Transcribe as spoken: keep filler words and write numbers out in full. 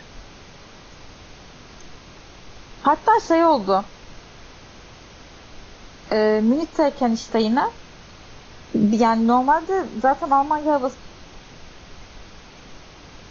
Hatta şey oldu. E, Münih'teyken işte yine yani normalde zaten Almanya havası